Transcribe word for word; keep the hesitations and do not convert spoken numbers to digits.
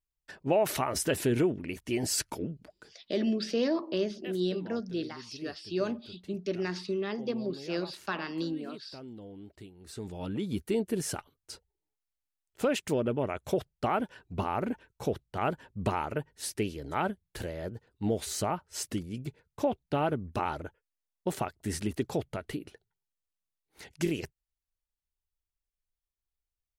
Vad fanns det för roligt i en skog? El museo es miembro de la Asociación Internacional de Museos para Niños. Någonting som var lite intressant. Först var det bara kottar, barr, kottar, barr, stenar, träd, mossa, stig, kottar, barr och faktiskt lite kottar till. Greta